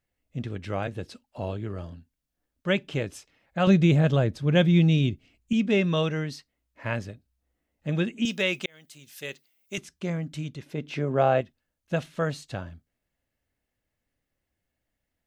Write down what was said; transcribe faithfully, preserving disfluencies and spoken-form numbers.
into a drive that's all your own. Brake kits, L E D headlights, whatever you need, eBay Motors has it. And with eBay Guaranteed Fit, it's guaranteed to fit your ride the first time.